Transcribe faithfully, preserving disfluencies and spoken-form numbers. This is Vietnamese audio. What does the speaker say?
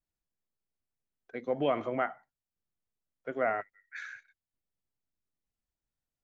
Thế có buồn không bạn? Tức là